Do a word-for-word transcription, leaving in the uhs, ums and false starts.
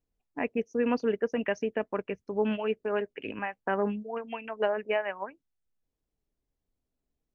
Aquí estuvimos solitos en casita porque estuvo muy feo el clima, ha estado muy, muy nublado el día de hoy.